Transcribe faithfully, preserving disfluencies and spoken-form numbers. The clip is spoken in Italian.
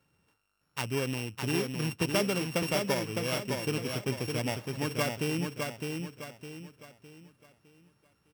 Adorno, rispettando le distanze Covid, attenzione che questo siamo molto attenti.